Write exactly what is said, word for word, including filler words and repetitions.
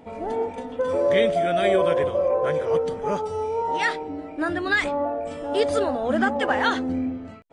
元気がないようだけど何かあったのか？いや、なんでもない。いつもの俺だってばよ。